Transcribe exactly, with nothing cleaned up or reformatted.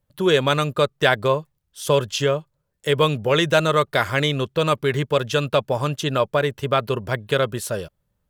କିନ୍ତୁ ଏମାନଙ୍କ ତ୍ୟାଗ, ଶୌର୍ଯ୍ୟ ଏବଂ ବଳିଦାନର କାହାଣୀ ନୂତନ ପିଢ଼ି ପର୍ଯ୍ୟନ୍ତ ପହଞ୍ଚି ନପାରିଥିବା ଦୁର୍ଭାଗ୍ୟର ବିଷୟ ।